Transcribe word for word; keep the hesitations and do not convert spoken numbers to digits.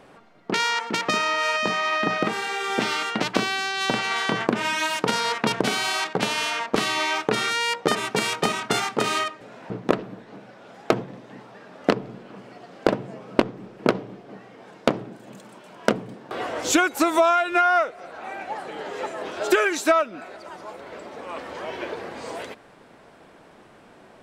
Schützenvereine! Stillstand!